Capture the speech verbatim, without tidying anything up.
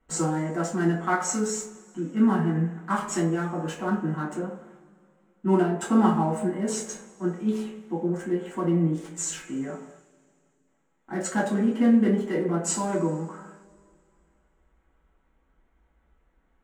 sei, dass meine Praxis, die immerhin achtzehn Jahre bestanden hatte, nun ein Trümmerhaufen ist und ich beruflich vor dem Nichts stehe. Als Katholikin bin ich der Überzeugung,